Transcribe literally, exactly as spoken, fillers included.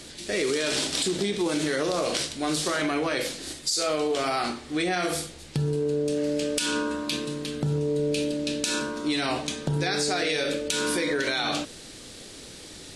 Hey, we have two people in here. Hello. One's probably my wife. So, uh, we have, you know, that's how you figure it out.